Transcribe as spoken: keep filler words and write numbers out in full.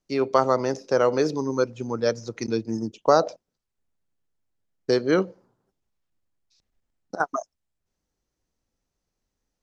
que o parlamento terá o mesmo número de mulheres do que em dois mil e vinte e quatro? Você viu? Ah,